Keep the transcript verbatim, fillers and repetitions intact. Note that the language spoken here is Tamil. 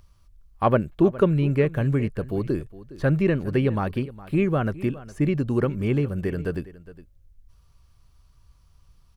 அவன் தூக்கம் நீங்க கண் விழித்தபோது சந்திரன் உதயமாகி கீழ்வானத்தில் சிறிது தூரம் மேலே வந்திருந்தது.